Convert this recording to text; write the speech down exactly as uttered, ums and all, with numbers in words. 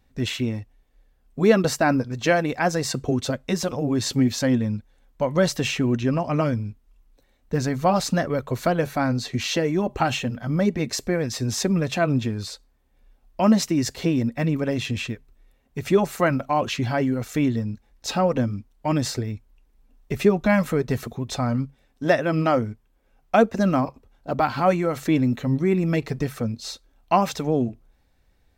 this year. We understand that the journey as a supporter isn't always smooth sailing, but rest assured you're not alone. There's a vast network of fellow fans who share your passion and may be experiencing similar challenges. Honesty is key in any relationship. If your friend asks you how you are feeling, tell them honestly. If you're going through a difficult time, let them know. Opening up about how you are feeling can really make a difference. After all,